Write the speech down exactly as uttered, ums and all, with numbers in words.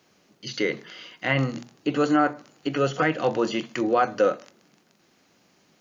state, and it was not it was quite opposite to what the